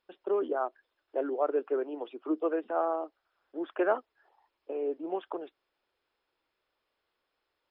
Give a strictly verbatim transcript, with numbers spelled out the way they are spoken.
nuestro y, a, y al lugar del que venimos. Y fruto de esa búsqueda, eh, dimos con